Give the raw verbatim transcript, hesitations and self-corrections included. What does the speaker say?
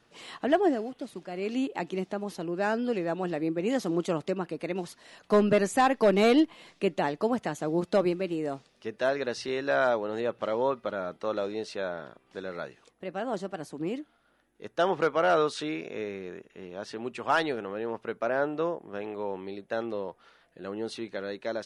Hablamos de Augusto Zuccarelli, a quien estamos saludando, le damos la bienvenida, son muchos los temas que queremos conversar con él. ¿Qué tal? ¿Cómo estás, Augusto? Bienvenido. ¿Qué tal, Graciela? Buenos días para vos y para toda la audiencia de la radio. ¿Preparado ya para asumir? Estamos preparados, sí. Eh, eh, hace muchos años que nos venimos preparando, vengo militando en la Unión Cívica Radical